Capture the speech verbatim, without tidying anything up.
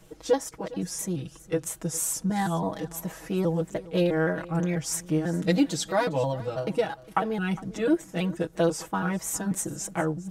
just what you see. It's the smell, it's the feel of the air on your skin. And you describe all of that. Yeah, I mean, I do think that those five senses are